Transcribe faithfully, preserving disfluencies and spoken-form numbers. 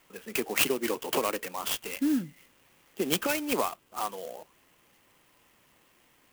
ですね、結構広々と取られてまして、うん、でにかいにはあの